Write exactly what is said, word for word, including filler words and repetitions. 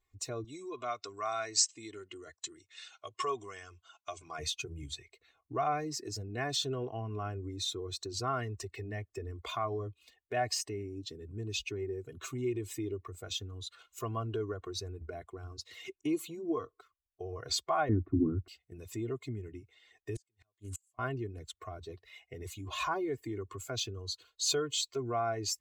and tell you about the Rise Theater Directory, a program of Maestro Music. Rise is a national online resource designed to connect and empower backstage and administrative and creative theater professionals from underrepresented backgrounds. If you work or aspire to work in the theater community, this can help you find your next project. And if you hire theater professionals, search the Rise